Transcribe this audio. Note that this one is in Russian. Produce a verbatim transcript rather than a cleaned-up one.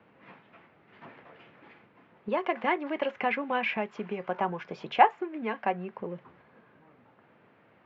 Я когда-нибудь расскажу Маше о тебе, потому что сейчас у меня каникулы.